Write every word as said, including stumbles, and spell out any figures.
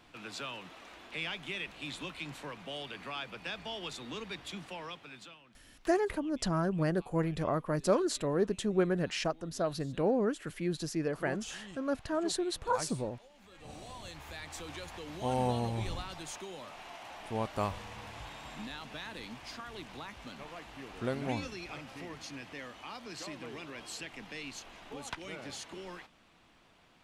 of the zone. Hey, I get it. He's looking for a ball to drive, but that ball was a little bit too far up in the zone. Then had come the time when, according to Arkwright's own story, the two women had shut themselves indoors, refused to see their friends, and left town as soon as possible. Oh, 좋았다. Now batting, Charlie Blackmon. Blackmon. Really unfortunate there. Obviously, the runner at second base was going to score.